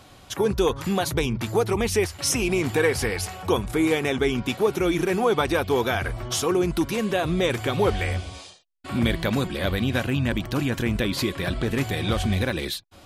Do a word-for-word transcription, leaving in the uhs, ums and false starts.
Descuento más veinticuatro meses sin intereses. Confía en el veinticuatro y renueva ya tu hogar. Solo en tu tienda Mercamueble. Mercamueble, Avenida Reina Victoria treinta y siete, Alpedrete, Los Negrales.